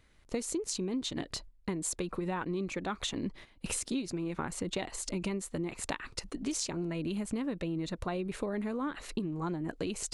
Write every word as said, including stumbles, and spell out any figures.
Though since you mention it, and speak without an introduction, excuse me if I suggest, against the next act, that this young lady has never been at a play before in her life, in London at least.